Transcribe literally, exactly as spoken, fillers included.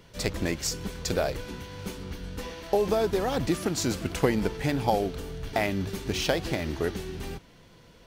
techniques today. Although there are differences between the penhold and the shake hand grip,